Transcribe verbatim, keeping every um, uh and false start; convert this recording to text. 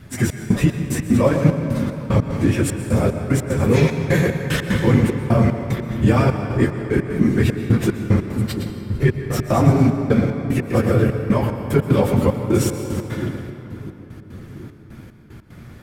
zehn Leuten, die ich jetzt alle hallo. Und ähm, ja, ich, ich mit zusammen, ich habe noch Viertel auf dem Kopf.